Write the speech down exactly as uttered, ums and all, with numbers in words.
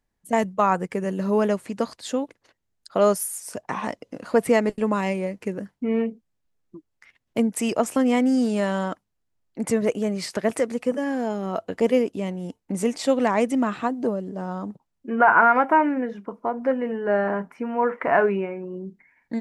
نساعد بعض كده، اللي هو لو في ضغط شغل خلاص ح- اخواتي يعملوا معايا كده. مم. انتي اصلا يعني آه، انتي مت- يعني اشتغلتي قبل كده غير يعني نزلت شغل عادي مع حد ولا؟ لا انا مثلا مش بفضل التيم وورك قوي يعني.